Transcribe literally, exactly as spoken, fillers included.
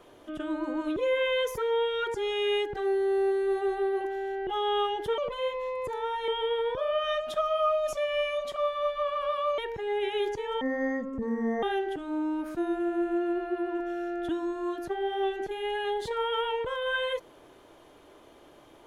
主耶稣基督，帮助你在我重新重配救祝福，主从天上来。